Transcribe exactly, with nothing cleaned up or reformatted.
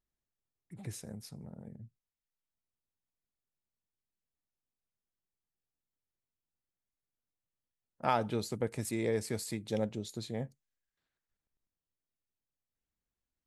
In che senso? Ma... Ah, giusto, perché si, si ossigena, giusto, sì.